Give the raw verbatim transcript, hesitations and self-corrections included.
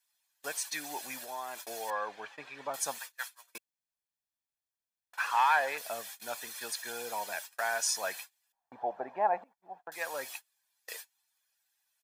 let's do what we want, or we're thinking about something differently. High of nothing feels good, all that press, like people. But again, I think people forget, like,